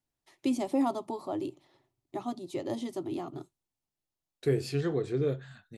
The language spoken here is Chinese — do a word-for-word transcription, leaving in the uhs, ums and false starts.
并且非常的不合理。然后你觉得是怎么样呢？对，其实我觉得